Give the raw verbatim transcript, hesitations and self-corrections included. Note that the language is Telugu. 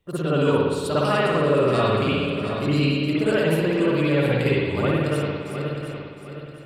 లలో సహాయపడగలదు కాబట్టి ఇది ఇతర ఎన్సైక్లోపీడియా కంటే మరింత